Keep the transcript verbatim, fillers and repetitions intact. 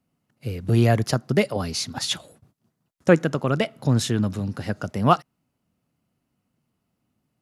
えー、ブイアール チャットでお会いしましょう。といったところで今週の文化百貨店は